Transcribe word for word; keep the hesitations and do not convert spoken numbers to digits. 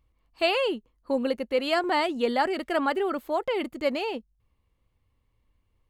Hey, உங்களுக்கு தெரியாம எல்லாரும் இருக்கற மாதிரி ஒரு போட்டோ எடுத்துட்டேனே.